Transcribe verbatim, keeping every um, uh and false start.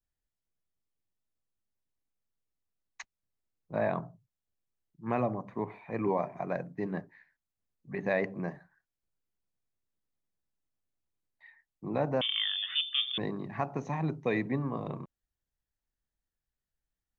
لا يا عم، ملا مطروح حلوة على قدنا بتاعتنا. لا ده يعني حتى ساحل الطيبين ما